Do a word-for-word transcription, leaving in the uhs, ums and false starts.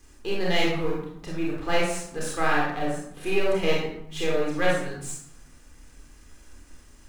in the neighbourhood to be the place described as Fieldhead Shirley's residence.